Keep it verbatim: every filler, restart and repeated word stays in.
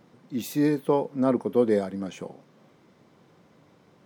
礎となることでありましょう。